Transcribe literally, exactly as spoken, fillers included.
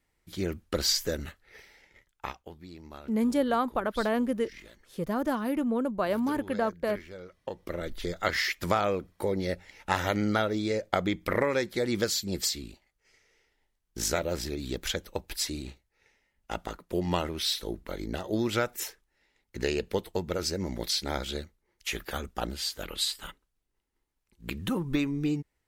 நெஞ்செல்லாம் படபடங்குது. ஏதாவது ஆயிடுமோன்னு பயமா இருக்கு doctor. oprače a štval koně a hnali je, aby proletěli vesnicí. Zarazili je před obcí a pak pomalu stoupali na úřad, kde je pod obrazem mocnáře čekal pan starosta. Kdo by mi